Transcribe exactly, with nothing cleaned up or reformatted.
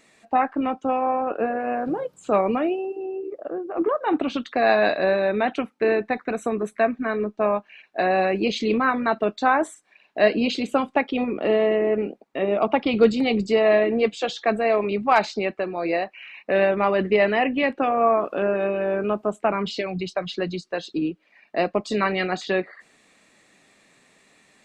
tak, no to no i co? No i oglądam troszeczkę meczów, te, które są dostępne, no to jeśli mam na to czas, jeśli są w takim, o takiej godzinie, gdzie nie przeszkadzają mi właśnie te moje małe dwie energie, to, no to staram się gdzieś tam śledzić też i poczynania naszych